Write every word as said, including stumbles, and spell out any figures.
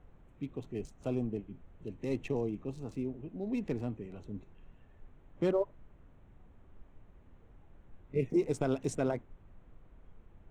picos que salen del, del techo y cosas así, muy, muy interesante el asunto. Pero eh, sí, está la, está la